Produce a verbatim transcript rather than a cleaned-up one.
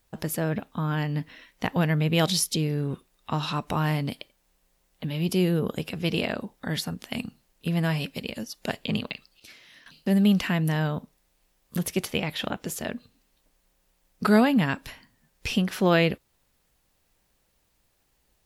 episode on that one, or maybe I'll just do, I'll hop on and maybe do like a video or something, even though I hate videos. But anyway, in the meantime though, let's get to the actual episode. Growing up, Pink Floyd